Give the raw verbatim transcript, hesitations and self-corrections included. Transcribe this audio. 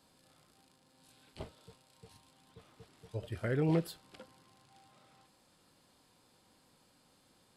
Braucht die Heilung mit.